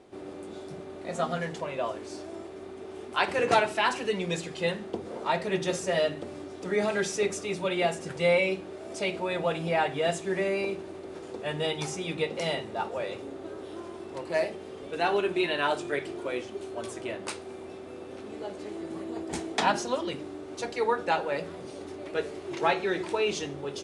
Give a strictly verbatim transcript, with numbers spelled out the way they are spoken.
It's one hundred twenty dollars. I could have got it faster than you, Mister Kim. I could have just said three hundred sixty is what he has today, take away what he had yesterday, and then you see you get n that way. Okay? But that wouldn't be an algebraic equation, once again. You like to check your work like that? Absolutely. Check your work that way. But write your equation, which